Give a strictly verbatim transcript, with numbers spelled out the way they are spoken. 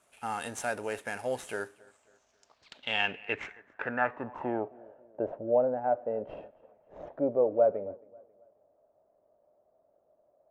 uh, inside the waistband holster, and it's connected to this one and a half inch scuba webbing